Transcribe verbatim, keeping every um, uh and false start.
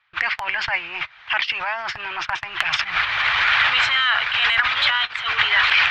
de folios ahí archivados y no nos hacen caso. Me genera mucha inseguridad.